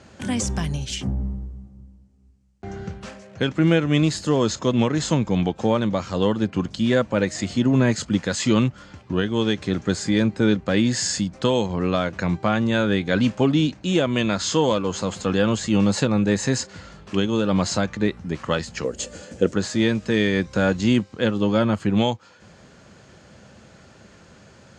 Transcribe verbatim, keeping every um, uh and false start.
Try Spanish. El primer ministro Scott Morrison convocó al embajador de Turquía para exigir una explicación luego de que el presidente del país citó la campaña de Galípoli y amenazó a los australianos y neozelandeses luego de la masacre de Christchurch. El presidente Tayyip Erdogan afirmó